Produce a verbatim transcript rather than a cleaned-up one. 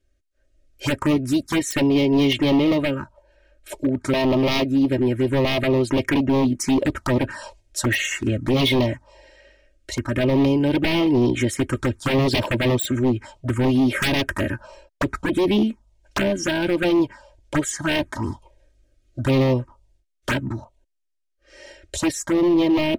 Jako dítě jsem je něžně milovala. V útlém mládí ve mně vyvolávalo zneklidňující odpor, což je běžné. Připadalo mi normální, že si toto tělo zachovalo svůj dvojí charakter, odpudivý a zároveň posvátný. Bylo tabu. Přesto mě má